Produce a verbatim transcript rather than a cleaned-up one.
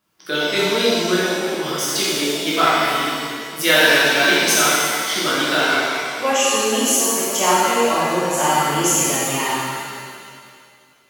करते हुए यूएन उप महासचिव ने ये बात कही। ज्यादा जानकारी के साथ शिवानी काला। वर्ष उन्नीस सौ पचानवे और दो हज़ार उन्नीस के दरमियान